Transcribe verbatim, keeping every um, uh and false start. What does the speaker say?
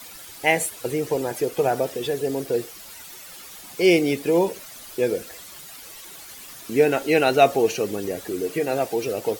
ezt az információt továbbadta, és ezért mondta, hogy én Jitró, jövök. Jön, a, jön az apósod, mondja a küldött. Jön az apósod, akkor